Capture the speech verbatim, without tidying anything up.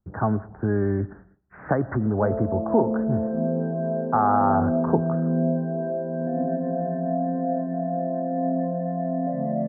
it comes to shaping the way people cook are cooks.